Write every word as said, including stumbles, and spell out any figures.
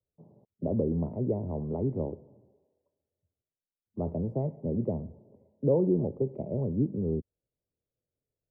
đã bị Mã Gia Hồng lấy rồi. Và cảnh sát nghĩ rằng đối với một cái kẻ mà giết người